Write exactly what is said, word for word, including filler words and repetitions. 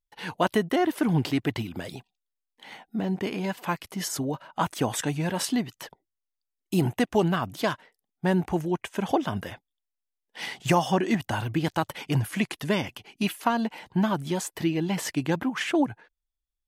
och att det är därför hon klipper till mig. Men det är faktiskt så att jag ska göra slut. Inte på Nadja, men på vårt förhållande. Jag har utarbetat en flyktväg ifall Nadjas tre läskiga brorsor